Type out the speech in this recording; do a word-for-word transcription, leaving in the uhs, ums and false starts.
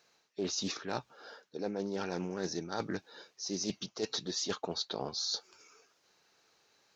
Elle siffla, de la manière la moins aimable, ses épithètes de circonstance.